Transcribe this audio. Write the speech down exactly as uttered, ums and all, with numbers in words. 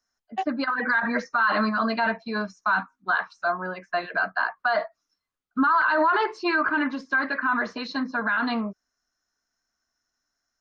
to be able to grab your spot, and we've only got a few of spots left, so I'm really excited about that. But Mala, I wanted to kind of just start the conversation surrounding